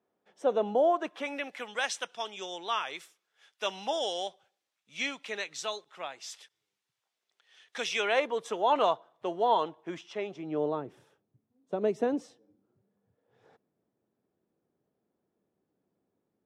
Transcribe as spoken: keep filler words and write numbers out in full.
So the more the kingdom can rest upon your life, the more you can exalt Christ. Because you're able to honor the one who's changing your life. Does that make sense?